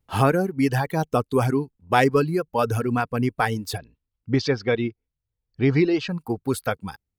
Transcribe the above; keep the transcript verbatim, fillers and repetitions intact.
Horror विधाका तत्त्वहरू बाइबलीय पदहरूमा पनि पाइन्छन्, विशेष गरी रिभिलेसनको पुस्तकमा।